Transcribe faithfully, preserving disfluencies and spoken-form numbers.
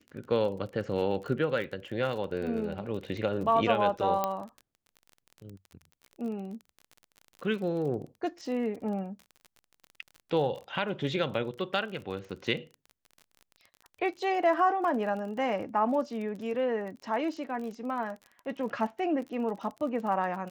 그거 같아서 급여가 일단 중요하거든. 응. 하루 두 시간 맞아, 일하면 또. 맞아. 음. 응. 그리고 그치, 응. 또 하루 두 시간 말고 또 다른 게 뭐였었지? 일주일에 하루만 일하는데 나머지 육 일은 자유시간이지만 좀 갓생 느낌으로 바쁘게 살아야 하는